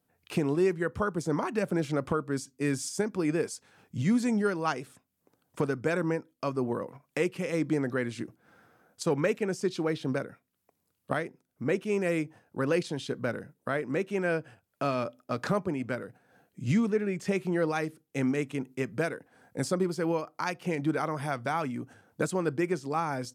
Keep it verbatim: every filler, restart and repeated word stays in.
can live your purpose. And my definition of purpose is simply this: using your life for the betterment of the world, A K A being the greatest you. So making a situation better, right? Making a relationship better, right? Making a, a, a company better. You literally taking your life and making it better. And some people say, well, I can't do that. I don't have value. That's one of the biggest lies